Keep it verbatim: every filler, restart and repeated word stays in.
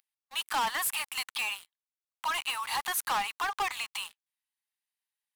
मी कालच घेतलीत केळी, पण एवढ्यातच काळी पण पडली ती.